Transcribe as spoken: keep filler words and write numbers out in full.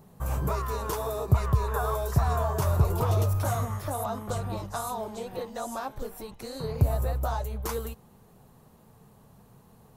Making love, making love, she don't want it wrong. It's come, come, I'm fucking on. Nigga know my pussy good. Everybody really